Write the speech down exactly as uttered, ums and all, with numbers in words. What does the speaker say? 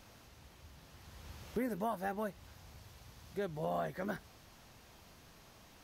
Bring the ball, fat boy. Good boy. Come on.